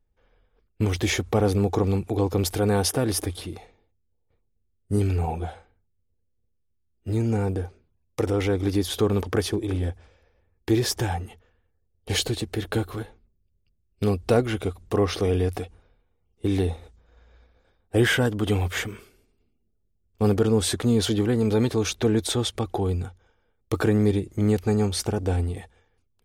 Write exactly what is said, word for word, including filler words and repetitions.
Может, еще по разным укромным уголкам страны остались такие? Немного. Не надо, продолжая глядеть в сторону, попросил Илья. Перестань. И что теперь, как вы? Ну, так же, как прошлое лето. Или решать будем, в общем. Он обернулся к ней и с удивлением заметил, что лицо спокойно. По крайней мере, нет на нем страдания.